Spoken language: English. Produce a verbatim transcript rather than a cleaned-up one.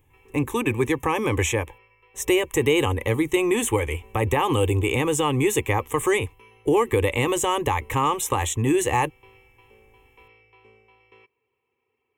included with your Prime membership. Stay up to date on everything newsworthy by downloading the Amazon Music app for free or go to amazon dot com slash news ad.